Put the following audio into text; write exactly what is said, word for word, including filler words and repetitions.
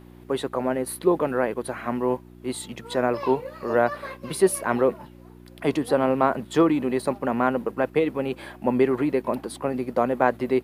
पैसा कमाउने स्लोगन रहेको छ हाम्रो यस युट्युब च्यानलको र विशेष हाम्रो युट्युब च्यानलमा जोडिनुहुने सम्पूर्ण महानुभावलाई फेरि पनि म मेरो हृदयको अन्तस्करणदेखि धन्यवाद दिँदै